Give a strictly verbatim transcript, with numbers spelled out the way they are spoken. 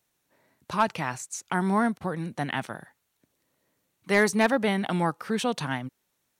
Podcasts are more important than ever. There's never been a more crucial time